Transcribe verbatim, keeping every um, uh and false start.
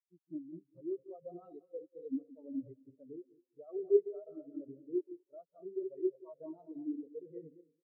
ಇನ್ನು ಭಯೋತ್ಪಾದನಾ ಎಚ್ಚರಿಕೆಯ ಮಟ್ಟವನ್ನು ಹೆಚ್ಚಿಸಲು ಯಾವುದೇ ಕಾರಣವಿಲ್ಲವೆಂದು ರಾಷ್ಟ್ರೀಯ ಭಯೋತ್ಪಾದನಾ ಎನ್ನುವ ಹೆಸರು ಹೇಳಿದೆ.